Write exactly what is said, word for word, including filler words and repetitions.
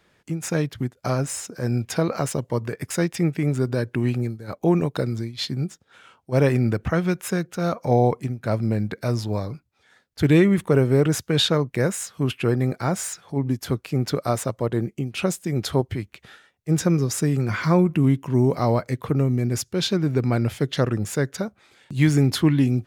insight with us and tell us about the exciting things that they're doing in their own organizations, whether in the private sector or in government as well. Today, we've got a very special guest who's joining us, who'll be talking to us about an interesting topic in terms of saying how do we grow our economy, and especially the manufacturing sector, using tooling